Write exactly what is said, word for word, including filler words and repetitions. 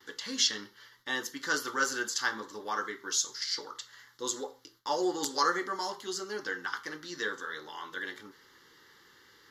precipitation, and it's because the residence time of the water vapor is so short. Those all of those water vapor molecules in there, they're not going to be there very long. They're going to